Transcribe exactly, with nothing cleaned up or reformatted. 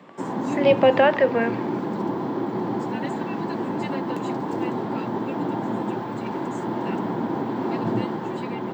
Слепота ТВ.